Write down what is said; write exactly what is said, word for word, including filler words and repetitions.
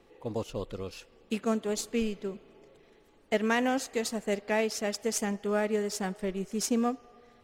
con vosotros. Y con tu espíritu. Hermanos que os acercáis a este santuario de San Felicísimo,